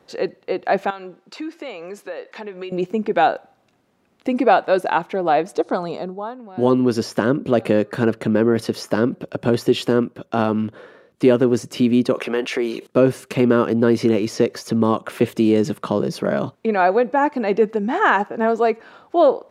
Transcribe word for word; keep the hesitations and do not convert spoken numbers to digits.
It, it, I found two things that kind of made me think about think about those afterlives differently. And one was... One was a stamp, like a kind of commemorative stamp, a postage stamp. Um, the other was a T V documentary. Both came out in nineteen eighty-six to mark fifty years of Col Israel. You know, I went back and I did the math and I was like, well,